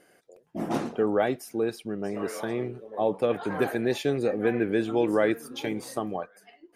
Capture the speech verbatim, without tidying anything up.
The rights list remained the same, although the definitions of individual rights changed somewhat.